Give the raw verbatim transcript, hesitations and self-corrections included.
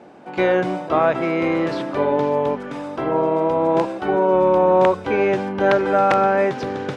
Pahisko, walk, walk in the light.